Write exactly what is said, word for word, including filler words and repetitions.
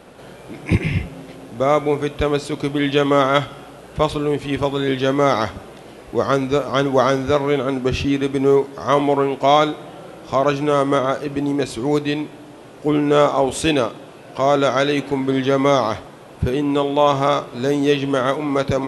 باب في التمسك بالجماعة. فصل في فضل الجماعة. وعن وعن ذر عن بشير بن عمرو قال: خرجنا مع ابن مسعود قلنا أوصنا، قال: عليكم بالجماعة، فإن الله لن يجمع أمة